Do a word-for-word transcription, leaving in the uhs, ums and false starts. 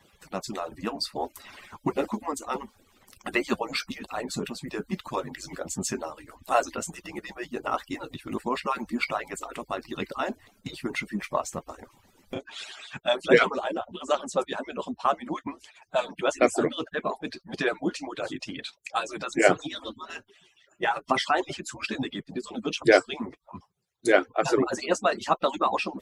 Nationalen Währungsfonds. Und dann gucken wir uns an, welche Rolle spielt eigentlich so etwas wie der Bitcoin in diesem ganzen Szenario? Also das sind die Dinge, denen wir hier nachgehen. Und ich würde vorschlagen, wir steigen jetzt einfach mal direkt ein. Ich wünsche viel Spaß dabei. Äh, vielleicht ja. noch mal eine andere Sache, und zwar, wir haben ja noch ein paar Minuten. Ähm, du hast ja das andere App auch mit, mit der Multimodalität. Also dass es ja. mehrere ja, wahrscheinliche Zustände gibt, die so eine Wirtschaft ja. bringen. Ja, absolut. Also erstmal, ich habe darüber auch schon